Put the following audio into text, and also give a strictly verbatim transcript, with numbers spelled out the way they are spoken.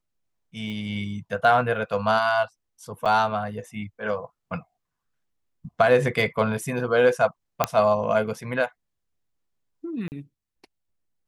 y trataban de retomar su fama y así, pero bueno, parece que con el cine de superhéroes ha pasado algo similar. Mm.